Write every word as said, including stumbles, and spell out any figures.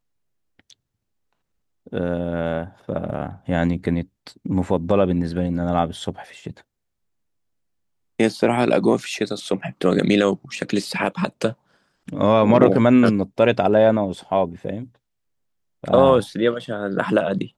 آه ف يعني كانت مفضلة بالنسبة لي إن أنا ألعب الصبح في الشتاء. هي الصراحة الأجواء في الشتاء الصبح بتبقى جميلة، وشكل السحاب حتى. اه مرة و... كمان نطرت عليا أنا وأصحابي، فاهم؟ اه اه. بس دي يا باشا الأحلى دي.